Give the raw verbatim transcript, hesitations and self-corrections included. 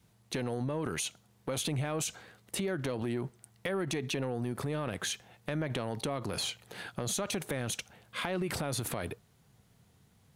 General Motors, Westinghouse, T R W, Aerojet General Nucleonics, and McDonnell Douglas, on such advanced, highly classified